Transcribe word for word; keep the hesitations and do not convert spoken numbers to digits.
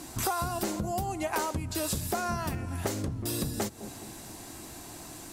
Try to warn you, I'll be just fine.